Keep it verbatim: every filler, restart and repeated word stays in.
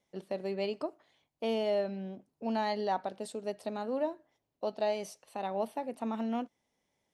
el cerdo ibérico. Em, una es la parte sur de Extremadura, otra es Zaragoza, que está más al norte,